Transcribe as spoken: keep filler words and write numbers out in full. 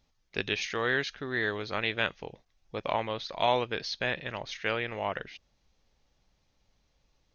The destroyer's career was uneventful, with almost all of it spent in Australian waters.